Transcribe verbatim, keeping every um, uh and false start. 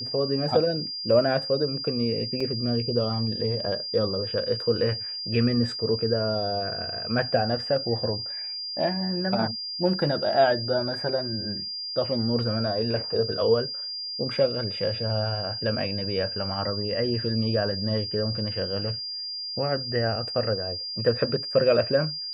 فاضي مثلا، لو انا قاعد فاضي ممكن ي- تيجي في دماغي كده واعمل ايه، آه، يلا يا باشا ادخل ايه جيمين سكرو كده، آه، متع نفسك واخرج. آه انما ممكن ابقى قاعد بقى مثلا طافي النور زي ما انا قايل لك كده في الاول، ومشغل شاشة، افلام اجنبية افلام عربي، اي فيلم يجي على دماغي كده ممكن اشغله واقعد اتفرج عادي. انت بتحب تتفرج على الافلام؟